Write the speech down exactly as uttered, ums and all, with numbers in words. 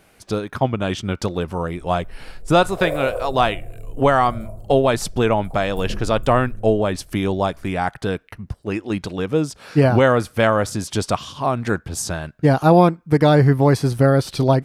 It's a combination of delivery. Like, so that's the thing that, like, where I'm always split on Baelish, because I don't always feel like the actor completely delivers. Yeah. Whereas Varys is just a hundred percent. Yeah, I want the guy who voices Varys to like